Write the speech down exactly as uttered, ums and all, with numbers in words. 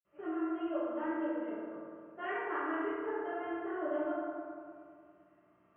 समाजामध्ये योगदान देऊ शकतो. कारण सामाजिक कर्तव्यांचा अवलंब